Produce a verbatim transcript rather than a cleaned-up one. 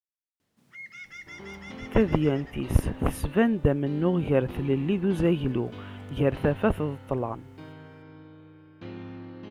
Tadyant-is tesban-d amennuɣ gar tlelli d uzaglu, gar tafat d ṭṭlam.